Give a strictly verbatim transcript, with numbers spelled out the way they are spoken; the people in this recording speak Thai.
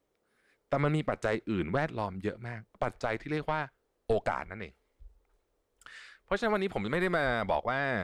แต่มันมีปัจจัยอื่นแวดล้อมเยอะมากปัจจัยที่เรียกว่าโอกาสนั่นเองเพราะฉะนั้นวันนี้ผมไม่ได้มาบอกว่า